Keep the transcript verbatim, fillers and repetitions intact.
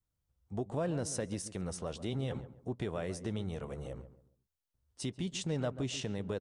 Буквально с садистским наслаждением, упиваясь доминированием. Типичный напыщенный бета